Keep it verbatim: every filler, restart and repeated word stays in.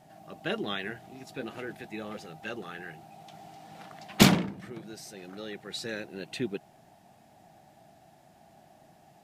a bed liner. You can spend one hundred fifty dollars on a bed liner and improve this thing a million percent in a tube of